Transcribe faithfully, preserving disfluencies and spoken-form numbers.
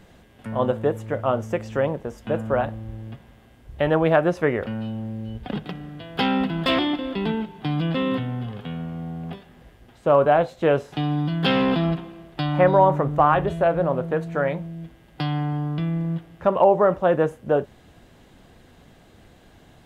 on the fifth str on sixth string at this fifth fret, and then we have this figure. So that's just hammer on from five to seven on the fifth string. Come over and play this the